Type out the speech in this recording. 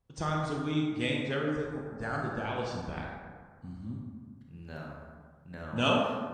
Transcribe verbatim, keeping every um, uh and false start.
times a week, games, everything down to Dallas and back. Mm-hmm. No, no, no.